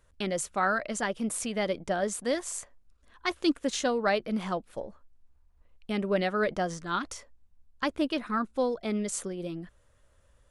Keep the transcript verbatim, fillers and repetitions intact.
And as far as I can see that it does this, I think the show right and helpful. And whenever it does not, I think it harmful and misleading.